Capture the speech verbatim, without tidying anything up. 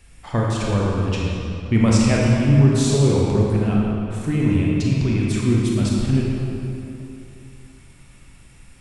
Hearts to our religion. We must have the inward soil broken up freely and deeply. Its roots must penetrate